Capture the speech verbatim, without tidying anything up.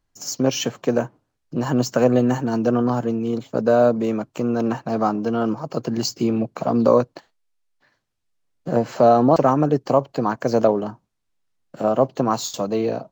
نستثمرش في كده، إن احنا نستغل إن احنا عندنا نهر النيل، فده بيمكننا إن احنا يبقى عندنا محطات الستيم والكلام دوت. آه، فمصر عملت ربط مع كذا دولة، آه، ربط مع السعودية،